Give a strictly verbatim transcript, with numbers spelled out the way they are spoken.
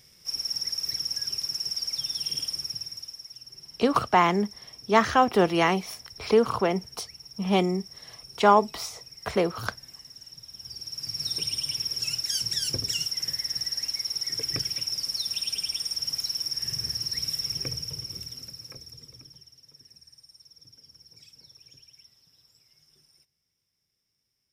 Uwchben, iachawdwriaeth, clywchwynt, nghyn, jobs, clywch.